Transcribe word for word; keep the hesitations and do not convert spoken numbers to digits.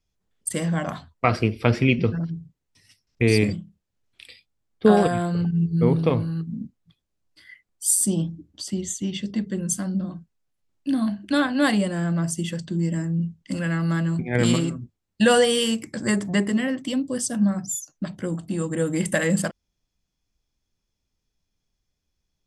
Sí, es verdad. Fácil, Es facilito. verdad. Eh, Sí. Estuvo bueno. ¿Te gustó? Am, sí, sí, sí, yo estoy pensando. No, no, no haría nada más si yo estuviera en, en Gran Hermano. Gran Eh, Hermano. lo de, de, de tener el tiempo, eso es más, más productivo, creo que estar encerrado.